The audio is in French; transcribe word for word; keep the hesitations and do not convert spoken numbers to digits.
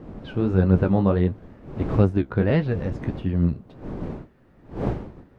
choses, notamment dans les, les crosses de collège. Est-ce que tu,